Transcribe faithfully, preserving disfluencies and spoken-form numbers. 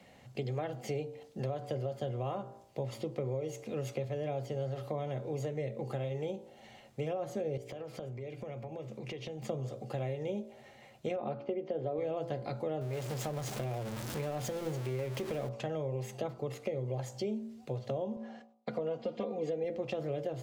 Keď v marci dvetisícdvadsaťdva po vstupe vojsk Ruskej federácie na zvrchované územie Ukrajiny vyhlásil jej starosta zbierku na pomoc utečencom z Ukrajiny, jeho aktivita zaujala tak akorát miestnu samosprávu. Vyhlásením zbierky pre občanov Ruska v Kurskej oblasti potom, ako na toto územie počas leta